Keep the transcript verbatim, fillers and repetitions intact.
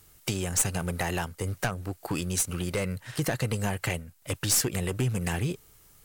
yang sangat mendalam tentang buku ini sendiri, dan kita akan dengarkan episod yang lebih menarik